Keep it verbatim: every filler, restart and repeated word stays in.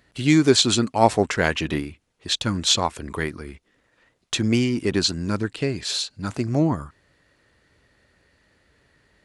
To you this is an awful tragedy." His tone softened greatly. "To me it is another case, nothing more."